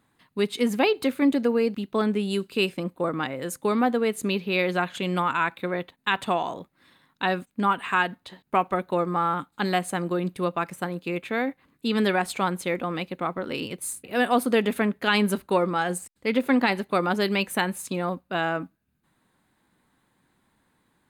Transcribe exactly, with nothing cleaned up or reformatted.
which is very different to the way people in the U K think korma is. Korma, the way it's made here, is actually not accurate at all. I've not had proper korma unless I'm going to a Pakistani caterer. Even the restaurants here don't make it properly. It's I mean, also, there are different kinds of kormas. There are different kinds of kormas, so it makes sense, you know. Uh,